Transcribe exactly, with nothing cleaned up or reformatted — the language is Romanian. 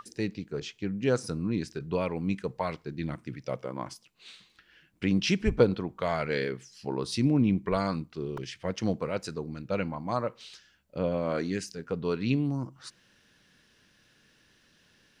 Estetică și chirurgia sânului nu este doar o mică parte din activitatea noastră. Principiul pentru care folosim un implant și facem operație de augmentare mamară este că dorim